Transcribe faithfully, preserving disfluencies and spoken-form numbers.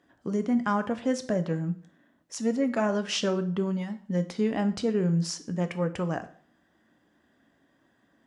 Leading out of his bedroom, Svidrigailov showed Dunya the two empty rooms that were to let.